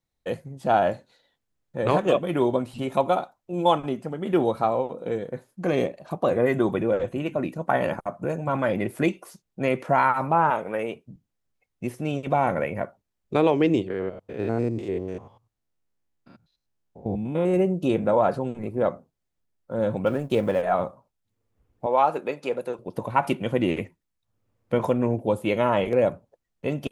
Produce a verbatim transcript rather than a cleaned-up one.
เออใช่เออถ้าเกิดเนาะแล้วไม่ดูบางทีเขาก็งอนอีกทำไมไม่ดูกับเขาเออก็เลยเขาเปิดก็ได้ดูไปด้วยที่ที่เกาหลีเข้าไปนะครับเรื่องมาใหม่ Netflix ในพรามบ้างในดิสนีย์บ้างอะไรอย่างเงี้ยครับแล้วเราไม่หนีไปแบบไปนั่งเล่นเองเลยเหรอผมไม่ได้เล่นเกมแล้วอ่ะช่วงนี้คือแบบเออผมเลิกเล่นเกมไปแล้วเพราะว่ารู้สึกเล่นเกมแล้วสุขภาพจิตไม่ค่อยดีเป็นคนหัวเสียง่ายก็เลยแบบเล่นเก